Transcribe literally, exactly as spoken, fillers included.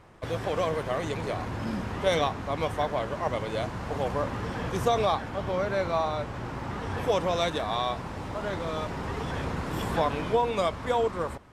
对后车会产生影响，这个咱们罚款是二百块钱，不扣分。第三个，它作为这个货车来讲，它这个反光的标志。